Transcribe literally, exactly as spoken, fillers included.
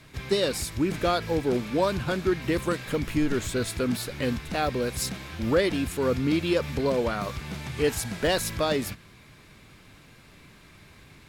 This, we've got over one hundred different computer systems and tablets ready for immediate blowout. It's Best Buy's